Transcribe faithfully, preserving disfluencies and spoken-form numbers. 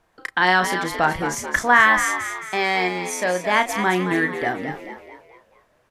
I also just bought his class, and so that's my nerddom.